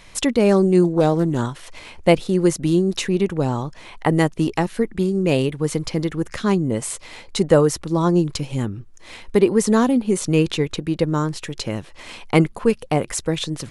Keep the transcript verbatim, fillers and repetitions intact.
Mister Dale knew well enough that he was being treated well and that the effort being made was intended with kindness to those belonging to him. But it was not in his nature to be demonstrative and quick at expressions of